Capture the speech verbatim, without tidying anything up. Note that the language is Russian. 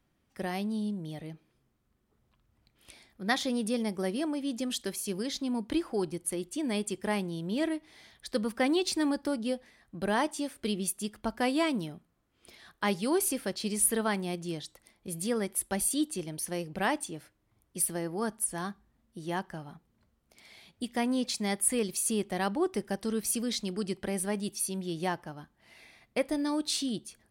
Крайние меры. В нашей недельной главе мы видим, что Всевышнему приходится идти на эти крайние меры, чтобы в конечном итоге братьев привести к покаянию, а Иосифа через срывание одежд сделать спасителем своих братьев и своего отца Якова. И конечная цель всей этой работы, которую Всевышний будет производить в семье Якова, это научить